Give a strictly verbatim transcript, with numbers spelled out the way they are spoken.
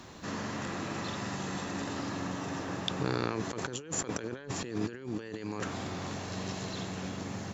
покажи фотографии дрю бэрримор